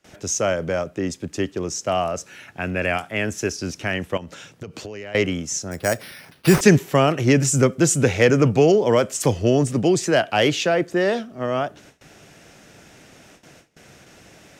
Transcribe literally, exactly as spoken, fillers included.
to say about these particular stars, and that our ancestors came from the Pleiades, okay? This in front here, this is the this is the head of the bull, all right? This is the horns of the bull. See that A shape there, all right?